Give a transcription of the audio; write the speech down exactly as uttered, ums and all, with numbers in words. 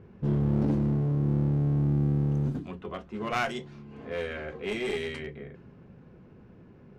molto particolari, eh, e